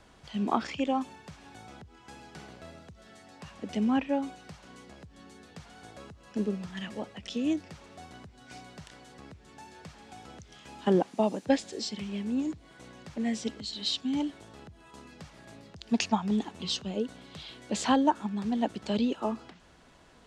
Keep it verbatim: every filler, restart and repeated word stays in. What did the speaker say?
المؤخرة بدي مرة نقول مع رواق أكيد. هلأ بابط بس إجري اليمين بنزل إجري الشمال متل ما عملنا قبل شوي، بس هلأ عم نعملها بطريقة